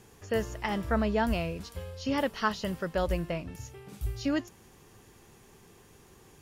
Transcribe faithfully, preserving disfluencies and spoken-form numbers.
And from a young age, she had a passion for building things. She would